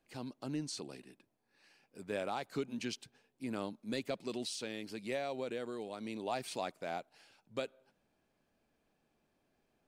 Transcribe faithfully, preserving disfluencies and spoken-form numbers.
come uninsulated, that I couldn't just, you know, make up little sayings like, yeah, whatever, well, I mean, life's like that. But